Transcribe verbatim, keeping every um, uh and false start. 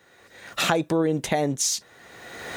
hyper intense